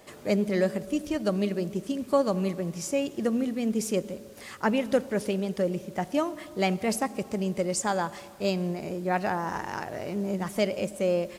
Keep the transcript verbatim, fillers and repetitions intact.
entre los ejercicios dos mil veinticinco, dos mil veintiséis y dos mil veintisiete. Abierto el procedimiento de licitación, las empresas que estén interesadas en, llevar a, en hacer este